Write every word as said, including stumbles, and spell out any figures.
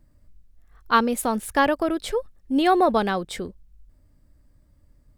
ଆମେ ସଂସ୍କାର କରୁଛୁ, ନିୟମ ବନାଉଛୁ ।